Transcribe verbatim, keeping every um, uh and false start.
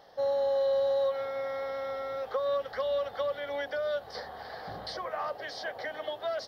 جول جول جول الوداد تلعب بشكل مباشر.